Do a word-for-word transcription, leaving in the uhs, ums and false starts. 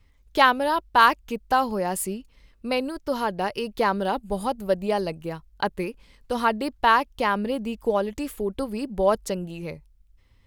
camera pack ਕੀਤਾ ਹੋਇਆ ਸੀ ਮੈਨੂੰ ਤੁਹਾਡਾ ਇਹ ਕੈਮਰਾ ਬਹੁਤ ਵਧੀਆ ਲੱਗਿਆ ਅਤੇ ਤੁਹਾਡੇ ਪੈਕ ਕੈਮਰੇ ਦੀ ਕੁਆਲਿਟੀ ਫੋਟੋ ਵੀ ਬਹੁਤ ਚੰਗੀ ਹੈ